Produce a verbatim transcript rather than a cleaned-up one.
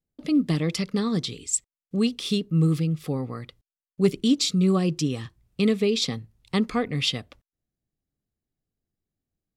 developing better technologies. We keep moving forward with each new idea, innovation, and partnership.